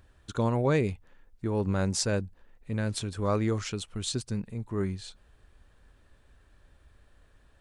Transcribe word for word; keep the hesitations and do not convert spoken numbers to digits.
"He's gone away," the old man said, in answer to Alyosha's persistent inquiries.